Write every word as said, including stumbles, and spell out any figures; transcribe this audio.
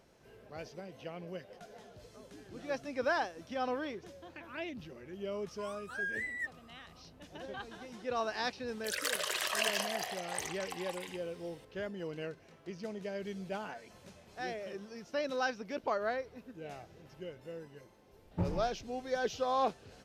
Last night, John Wick. What do you guys think of that, Keanu Reeves? I, I enjoyed it. You know, it's uh, it's a. It, Kevin Nash. you, get, you get all the action in there too. Yeah, Nash, uh, he, had, he, had a, he had a little cameo in there. He's the only guy who didn't die. Hey, staying alive is the good part, right? Yeah, it's good, very good. The last movie I saw